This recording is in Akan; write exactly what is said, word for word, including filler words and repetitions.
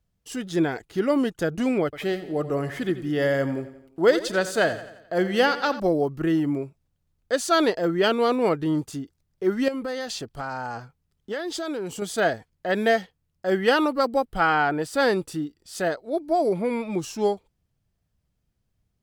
so gyina kilomita dunwɔtwe wɔ dɔnhwere biara mu. Wei kyerɛ sɛ awia abɔ wɔ bere yi mu. Esiane awia no anoɔden nti, ewiem bɛyɛ hye paa. Yɛnhyɛ ne nso sɛ ɛnɛ awia no bɛbɔ paa ne sɛ nti sɛ wobɔ wo ho musuo